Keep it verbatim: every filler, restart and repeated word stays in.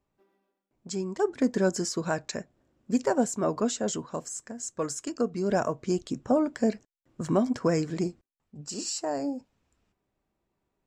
Dzień dobry, drodzy słuchacze. Witam Was Małgosia Żuchowska z Polskiego Biura Opieki Polker w Mount Waverly. Dzisiaj